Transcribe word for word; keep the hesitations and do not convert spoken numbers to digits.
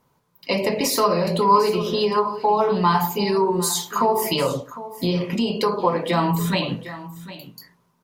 Este episodio estuvo dirigido por Matthew Schofield y escrito por John Frink.